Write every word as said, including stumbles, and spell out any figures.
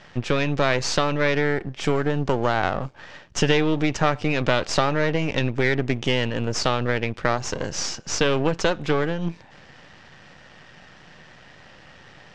I'm joined by songwriter Jordan Bilal. Today we'll be talking about songwriting and where to begin in the songwriting process. So what's up, Jordan?